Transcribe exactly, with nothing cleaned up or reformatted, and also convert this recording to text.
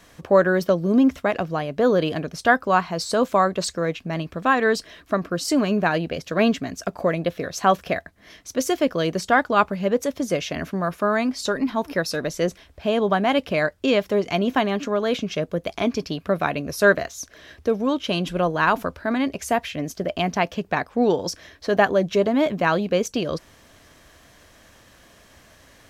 Reporters, the looming threat of liability under the Stark Law has so far discouraged many providers from pursuing value-based arrangements, according to Fierce Healthcare. Specifically, the Stark Law prohibits a physician from referring certain healthcare services payable by Medicare if there is any financial relationship with the entity providing the service. The rule change would allow for permanent exceptions to the anti-kickback rules so that legitimate value-based deals